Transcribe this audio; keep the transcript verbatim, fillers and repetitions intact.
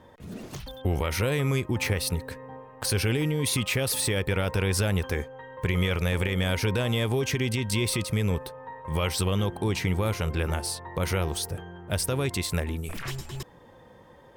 Уважаемый участник, к сожалению, сейчас все операторы заняты. Примерное время ожидания в очереди десять минут. Ваш звонок очень важен для нас. Пожалуйста, оставайтесь на линии.